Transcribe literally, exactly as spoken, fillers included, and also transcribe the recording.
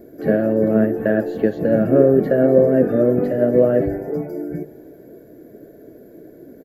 Hotel life, that's just a hotel life, hotel life.